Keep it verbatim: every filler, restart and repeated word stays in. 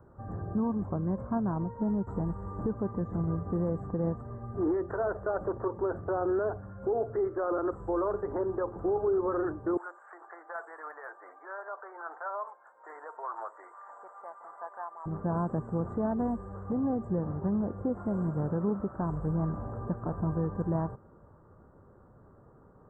Nurluğa Medhana Mükemmel Hükötesiniz direştirez. Yetrasatı Türkmenistan'la bu peydalanıp bolardı hem de bu uyvar devlet peyda verivelerdi. Yöne kıyınantağım böyle bolmadı. Programımıza da sosyal dinleyicilerimizin seslenmeleri rubrikamızı hem dikkatini büyütürler.